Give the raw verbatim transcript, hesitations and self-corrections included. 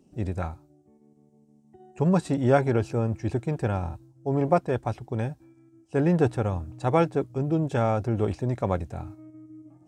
일이다. 존머시 이야기를 쓴 쥐스킨트나 오밀바트의 파수꾼의 셀린저처럼 자발적 은둔자들도 있으니까 말이다.